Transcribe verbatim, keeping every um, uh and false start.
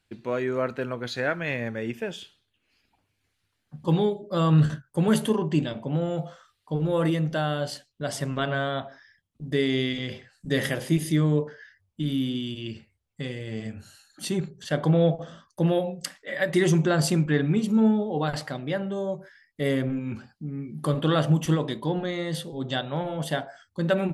Si puedo ayudarte en lo que sea, me, me dices. ¿Cómo, am, cómo es tu rutina? ¿Cómo, cómo orientas la semana de, de ejercicio? Y eh, sí, o sea, ¿cómo, cómo, eh, tienes un plan siempre el mismo o vas cambiando? Em, mm, ¿controlas mucho lo que comes o ya no? O sea, cuéntame un